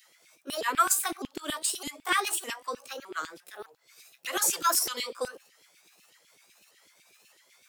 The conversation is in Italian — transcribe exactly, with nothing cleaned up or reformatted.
Nella nostra cultura occidentale si racconta in un altro, però si possono incontrare